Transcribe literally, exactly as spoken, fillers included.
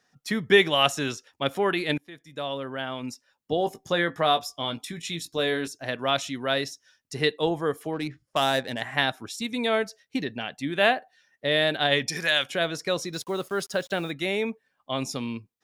two big losses, my forty and fifty dollars rounds, both player props on two Chiefs players. I had Rashee Rice to hit over forty-five and a half receiving yards. He did not do that. And I did have Travis Kelce to score the first touchdown of the game on some